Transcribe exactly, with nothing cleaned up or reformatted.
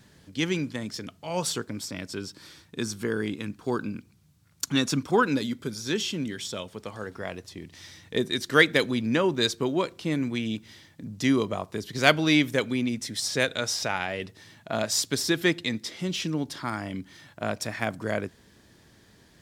Giving thanks in all circumstances is very important. And it's important that you position yourself with a heart of gratitude. It's great that we know this, but what can we do about this? Because I believe that we need to set aside uh, specific, intentional time uh, to have gratitude.